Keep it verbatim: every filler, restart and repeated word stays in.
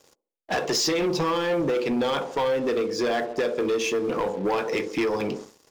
At the same time, they cannot find an exact definition of what a feeling